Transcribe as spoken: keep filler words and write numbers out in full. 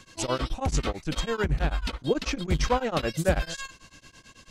are impossible to tear in half. What should we try on it next?